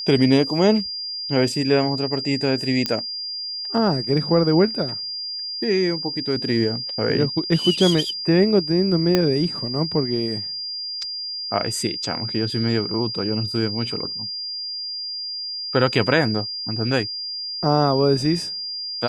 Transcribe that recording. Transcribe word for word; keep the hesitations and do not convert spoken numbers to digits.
Terminé de comer. A ver si le damos otra partidita de trivita. Ah, ¿querés jugar de vuelta? Sí, un poquito de trivia, Pero ¿sabéis? escu- escúchame, te vengo teniendo medio de hijo, ¿no? Porque, Ay, sí, chamo, que yo soy medio bruto, yo no estudio mucho, loco. Pero aquí aprendo, ¿entendéis? ah, vos decís.